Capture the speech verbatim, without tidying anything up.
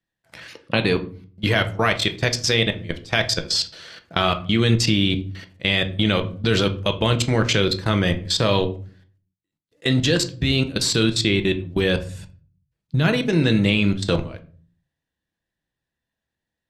I do. You have, right, you have Texas A and M, you have Texas, uh, U N T, and, you know, there's a, a bunch more shows coming. So, and just being associated with not even the name so much.